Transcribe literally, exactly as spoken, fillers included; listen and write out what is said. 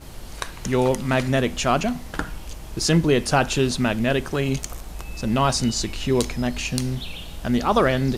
your magnetic charger. It simply attaches magnetically. It's a nice and secure connection. And the other end